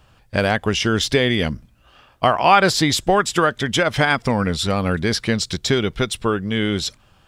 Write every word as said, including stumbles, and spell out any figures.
at Acrisure Stadium. Our Odyssey sports director, Jeff Hathorn, is on our Disc Institute of Pittsburgh News